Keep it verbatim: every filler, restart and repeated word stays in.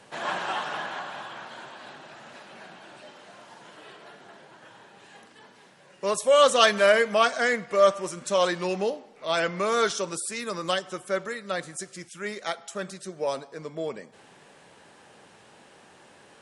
Well, as far as I know, my own birth was entirely normal. I emerged on the scene on the ninth of February nineteen sixty-three at twenty to one in the morning.